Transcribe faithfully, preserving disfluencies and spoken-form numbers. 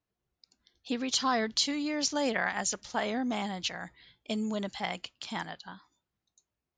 He retired two years later as a player-manager in Winnipeg, Canada.